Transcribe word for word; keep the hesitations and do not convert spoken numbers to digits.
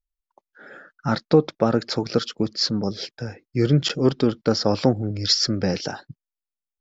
Ардууд бараг цугларч гүйцсэн бололтой, ер нь ч урьд урьдаас олон хүн ирсэн байлаа.